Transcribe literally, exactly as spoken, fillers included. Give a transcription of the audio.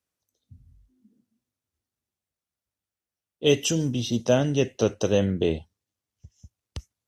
Ets un visitant i et tractarem bé.